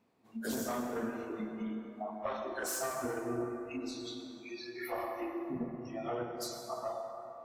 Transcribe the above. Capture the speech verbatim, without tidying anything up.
Cassandre di a parte Cassandre di Gesù di fatti di alla